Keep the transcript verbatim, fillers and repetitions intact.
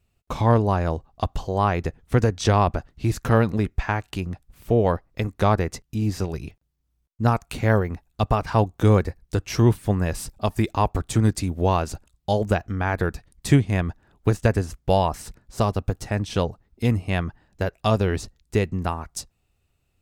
Carlisle applied for the job he's currently packing for and got it easily, not caring about how good the truthfulness of the opportunity was. All that mattered to him was that his boss saw the potential in him that others did not.